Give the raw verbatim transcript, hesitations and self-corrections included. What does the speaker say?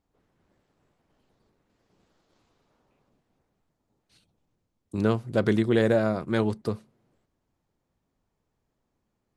No, la película era, me gustó.